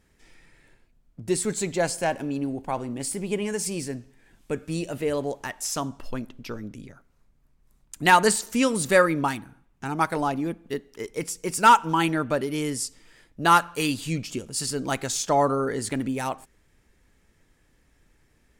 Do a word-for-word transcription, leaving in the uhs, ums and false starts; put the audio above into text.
This would suggest that Aminu will probably miss the beginning of the season, but be available at some point during the year. Now, this feels very minor, and I'm not going to lie to you. It, it, it's, it's not minor, but it is not a huge deal. This isn't like a starter is going to be out.